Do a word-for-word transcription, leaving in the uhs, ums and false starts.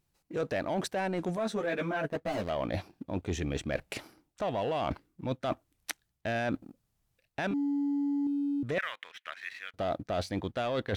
Joten onko tämä niinku vasureiden märkä päiväuni, on kysymysmerkki. Tavallaan, mutta ää, M- verotusta, siis jota taas niinku tämä oikeastaan